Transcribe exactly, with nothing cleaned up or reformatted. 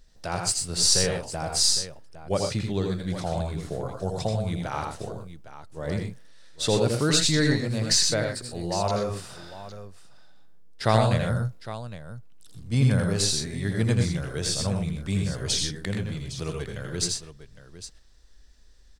That's the sale. That's what people are going to be calling you for or calling you back for, right? So the first year you're going to expect a lot of trial and error. Trial and error. Be nervous. You're going to be nervous. I don't mean be nervous. You're going to be a little bit nervous.